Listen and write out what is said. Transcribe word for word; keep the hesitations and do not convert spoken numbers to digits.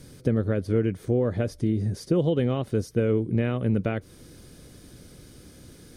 Democrats voted for Heastie, still holding office, though now in the back.